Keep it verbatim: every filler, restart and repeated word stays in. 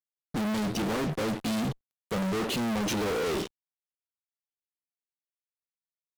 we may divide by b from working modulo A.